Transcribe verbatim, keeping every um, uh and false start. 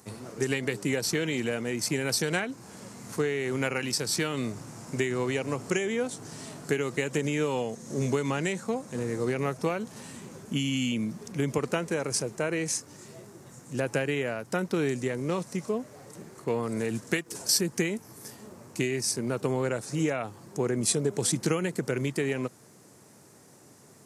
de la investigación y la medicina nacional. Fue una realización de gobiernos previos, pero que ha tenido un buen manejo en el gobierno actual, y lo importante de resaltar es la tarea tanto del diagnóstico con el P E T C T, que es una tomografía por emisión de positrones que permite diagnosticar